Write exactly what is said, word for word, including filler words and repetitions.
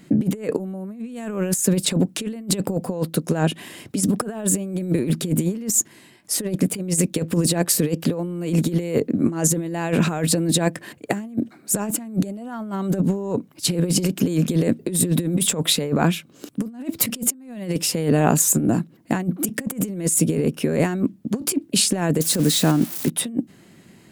Bir de umumi bir yer orası ve çabuk kirlenecek o koltuklar. Biz bu kadar zengin bir ülke değiliz. Sürekli temizlik yapılacak, sürekli onunla ilgili malzemeler harcanacak. Yani zaten genel anlamda bu çevrecilikle ilgili üzüldüğüm birçok şey var. Bunlar hep tüketime yönelik şeyler aslında. Yani dikkat edilmesi gerekiyor. Yani bu tip işlerde çalışan bütün